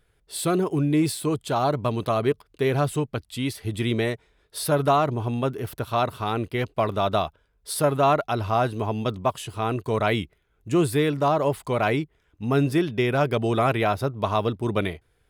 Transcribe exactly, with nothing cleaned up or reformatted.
سنہ انیس سو چار بمطابق تیرہ سو پنچیس ہجری میں سردار محمد افتخار خان کے پڑدادا سردار الحاج محمد بخش خان کورائی جو ذیلدار آف کورائی منزل ڈیرہ گبولاں ریاست بہاولپور بنے.